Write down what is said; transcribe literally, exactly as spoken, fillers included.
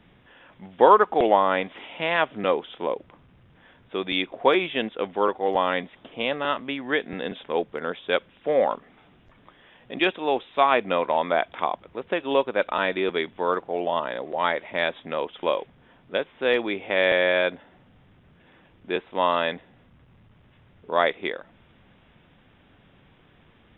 Vertical lines have no slope, so the equations of vertical lines cannot be written in slope-intercept form. And just a little side note on that topic. Let's take a look at that idea of a vertical line and why it has no slope. Let's say we had this line right here.